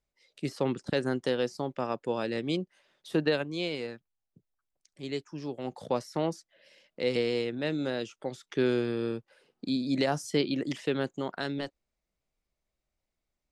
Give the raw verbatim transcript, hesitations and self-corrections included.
qui semble très intéressant par rapport à Lamine. Ce dernier, euh, il est toujours en croissance et même, euh, je pense que il, il est assez, il, il fait maintenant un mètre